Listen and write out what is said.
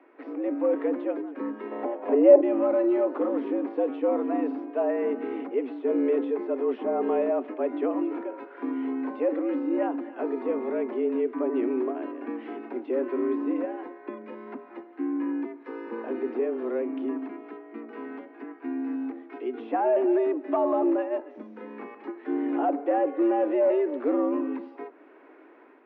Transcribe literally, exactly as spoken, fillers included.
Слепой котенок в небе воронье кружится черной стаей, и все мечется душа моя в потемках. Где друзья, а где враги, не понимая, где друзья, а где враги. Печальный полонез опять навеет грусть.